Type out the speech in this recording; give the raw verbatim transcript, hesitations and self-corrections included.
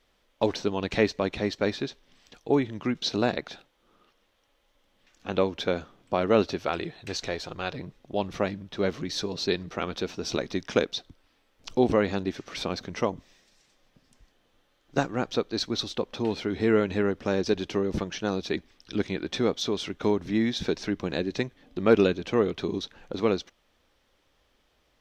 alter them on a case-by-case basis, or you can group select and alter by a relative value. In this case I'm adding one frame to every source in parameter for the selected clips. All very handy for precise control. That wraps up this whistle-stop tour through Hero and Hero Player's editorial functionality, looking at the two-up source record views for three-point editing, the modal editorial tools, as well as